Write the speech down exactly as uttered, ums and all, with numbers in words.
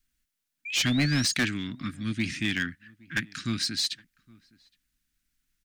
Show me the schedule of movie theatre at closest.